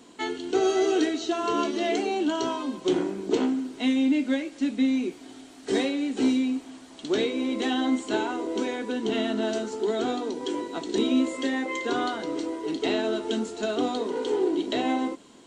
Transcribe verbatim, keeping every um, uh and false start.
Foolish all day long, boom, boom, ain't it great to be crazy? Way down south where bananas grow, a flea stepped on an elephant's toe.